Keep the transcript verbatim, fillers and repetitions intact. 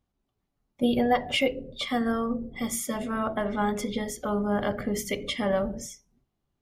The electric cello has several advantages over acoustic cellos.